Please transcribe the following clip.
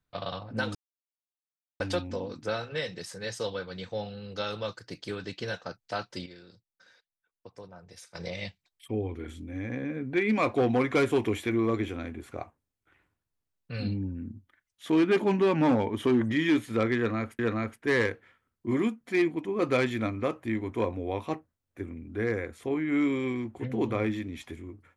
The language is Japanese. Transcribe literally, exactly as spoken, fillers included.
ああ、なんかうちょっとん。残念ですね。そう思えば日本がうまく適用できなかったということなんですかね。そうですね。で、今、こう盛り返そうとしてるわけじゃないですか。ううん。ん。それで今度はもう、そういう技術だけじゃなくて、じゃなくて、売るっていうことが大事なんだっていうことはもう分かってるんで、そういうことを大うん。事にしてる。